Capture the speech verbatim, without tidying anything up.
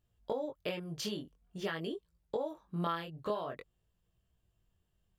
O M G यानी oh my God.